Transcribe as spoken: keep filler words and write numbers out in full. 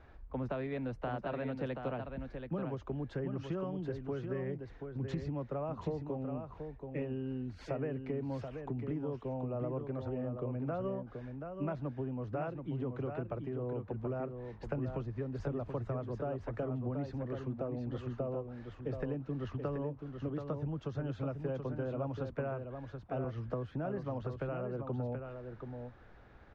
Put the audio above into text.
¿Cómo está viviendo esta tarde-noche electoral? Tarde, noche electoral? Bueno, pues con mucha ilusión, bueno, pues con mucha después, ilusión de después de muchísimo trabajo, muchísimo con, trabajo con el saber el que hemos saber cumplido que hemos con la labor que nos habían encomendado, encomendado, más no pudimos dar, no pudimos y yo creo dar, que el Partido Popular, que el Partido está en disposición de ser la fuerza más votada y sacar un buenísimo resultado, un resultado excelente, un resultado no visto hace muchos años en la ciudad de Pontevedra. Vamos a esperar a los resultados finales, vamos a esperar a ver cómo